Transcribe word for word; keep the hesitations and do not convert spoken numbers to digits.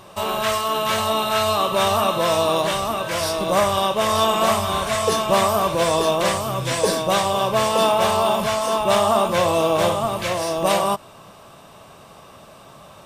বাবা বাবা বাবা বাবা বাবা